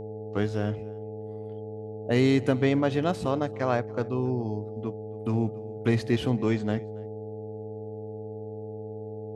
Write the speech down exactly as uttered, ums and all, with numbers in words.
Pois é. Aí também imagina só naquela época do, do, do PlayStation dois, né?